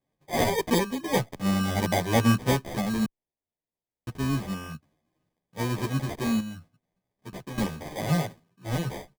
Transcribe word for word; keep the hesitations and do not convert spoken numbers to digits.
I opened the door, and I had about eleven folks signing papers, and it was an interesting experience.